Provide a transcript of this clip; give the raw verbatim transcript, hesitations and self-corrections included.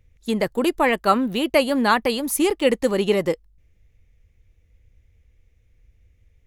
இந்த குடிப்பழக்கம் வீட்டையும் நாட்டையும் சீர்கெடுத்து வருகிறது.